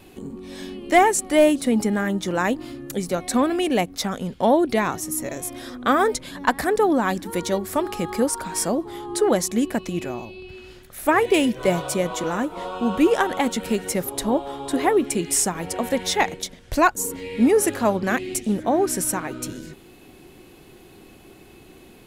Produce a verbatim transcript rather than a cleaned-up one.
Thursday, twenty-ninth July, is the Autonomy Lecture in all dioceses and a candlelight vigil from Cape Coast Castle to Wesley Cathedral. Friday, thirtieth July, will be an educative tour to heritage sites of the church, plus musical night in all society.